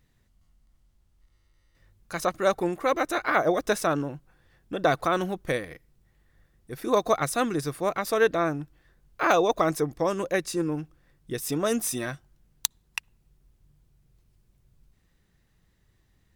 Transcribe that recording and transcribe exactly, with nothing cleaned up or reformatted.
Kasaprako nkorabata a ɛwɔ Tesa no no da kwan no ho pɛɛ. Efi hɔ kɔ Assembliesfoɔ asɔredan a ɛwɔ kwantempɔn no akyi no yɛ sima nsia.